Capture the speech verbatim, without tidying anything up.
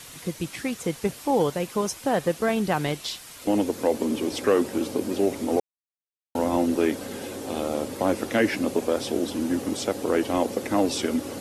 could be treated before they cause further brain damage. One of the problems with stroke is that there's often a lot around the uh, bifurcation of the vessels, and you can separate out the calcium